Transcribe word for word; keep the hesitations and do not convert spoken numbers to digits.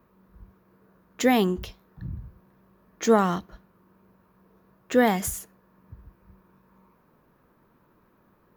drink, drop, dress.